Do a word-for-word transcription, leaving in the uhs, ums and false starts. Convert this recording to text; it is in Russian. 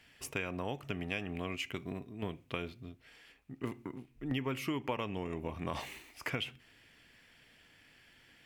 Постоянно окна меня немножечко, ну, то есть, небольшую паранойю вогнал, скажем.